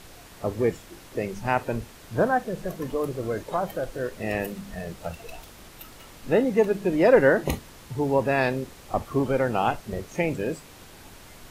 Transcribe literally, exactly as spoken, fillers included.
of which things happen. Then I can simply go to the word processor and, and touch it out. Then you give it to the editor, who will then approve it or not, make changes.